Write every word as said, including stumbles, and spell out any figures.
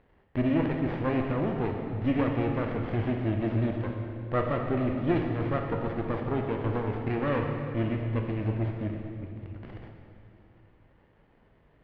Переехать из своей Калуги в девятый этаж общежития без лифта. По факту лифт есть, но шахта после постройки оказалась кривая, и лифт так и не запустили.